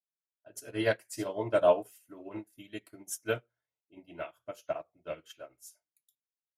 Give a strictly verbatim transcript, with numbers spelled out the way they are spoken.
Als Reaktion darauf flohen viele Künstler in die Nachbarstaaten Deutschlands.